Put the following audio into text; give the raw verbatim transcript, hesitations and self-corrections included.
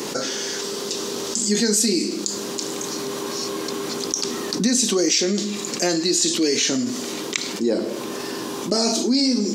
You can see this situation and this situation. Yeah. But we